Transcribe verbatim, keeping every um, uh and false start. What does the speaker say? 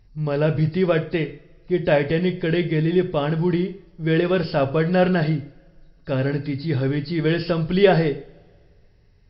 मला भीती वाटते की टायटॅनिककडे गेलेली पाणबुडी वेळेवर सापडणार नाही, कारण तिची हवेची वेळ संपली आहे.